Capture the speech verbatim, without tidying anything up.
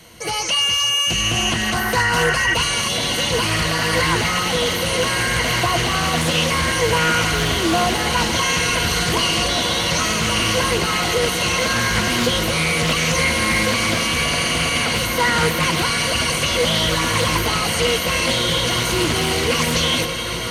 そうさ悲しみを優しさに